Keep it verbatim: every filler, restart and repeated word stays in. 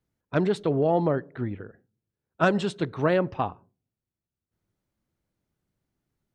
I'm just a Walmart greeter. I'm just a grandpa.